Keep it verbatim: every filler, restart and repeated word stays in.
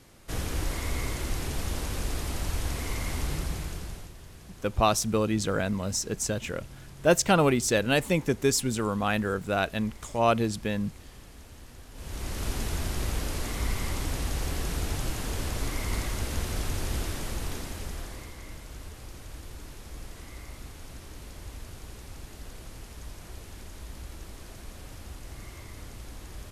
The possibilities are endless, et cetera. That's kind of what he said, and I think that this was a reminder of that, and Claude has been